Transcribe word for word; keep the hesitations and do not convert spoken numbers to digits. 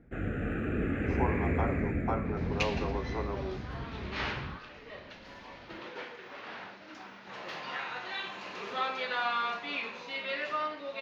Forma part del Parc Natural de la Zona u.